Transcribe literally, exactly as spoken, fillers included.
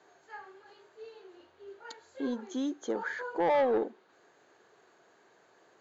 идите в школу!